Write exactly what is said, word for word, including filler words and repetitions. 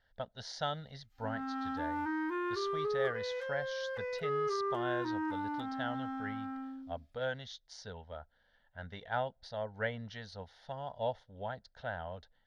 But the sun is bright today, the sweet air is fresh, the tin spires of the little town of Brieg are burnished silver, and the Alps are ranges of far-off white cloud